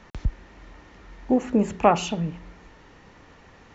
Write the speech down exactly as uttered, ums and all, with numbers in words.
гуф не спрашивай